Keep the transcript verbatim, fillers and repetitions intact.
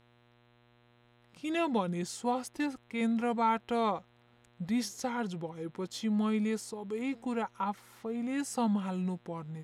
किनभने स्वास्थ्य केन्द्रबाट डिस्चार्ज भएपछि मैले सबै कुरा आफैले सम्हाल्नु पर्ने